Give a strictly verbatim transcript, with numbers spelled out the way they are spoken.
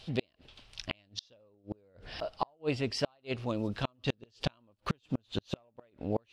been. And so we're always excited when we come to this time of Christmas to celebrate and worship